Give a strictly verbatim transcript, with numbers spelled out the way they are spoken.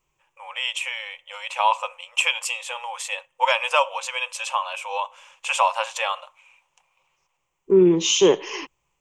努力去有一条很明确的晋升路线。我感觉在我这边的职场来说，至少它是这样的。嗯，是。